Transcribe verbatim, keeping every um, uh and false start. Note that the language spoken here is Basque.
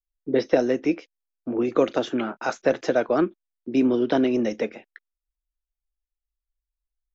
Beste aldetik, mugikortasuna aztertzerakoan bi modutan egin daiteke.